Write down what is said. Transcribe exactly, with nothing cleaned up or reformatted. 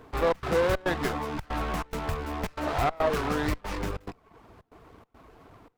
the pig. I reach